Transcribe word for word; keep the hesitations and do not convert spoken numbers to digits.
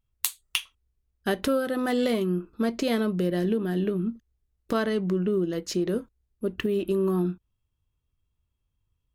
Ature maleng ma tyene obedo alum alum pote blue lacedo otwi i ngom.